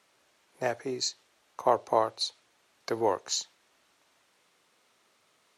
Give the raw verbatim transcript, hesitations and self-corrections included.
Nappies, car parts, the works.